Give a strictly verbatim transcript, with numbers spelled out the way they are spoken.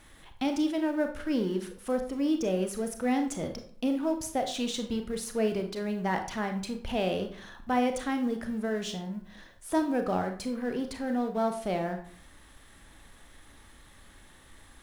And even a reprieve for three days was granted, in hopes that she should be persuaded during that time to pay, by a timely conversion, some regard to her eternal welfare.